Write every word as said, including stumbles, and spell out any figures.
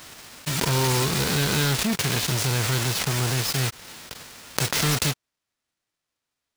oh, there are a few traditions that I've heard this from where they say the true teacher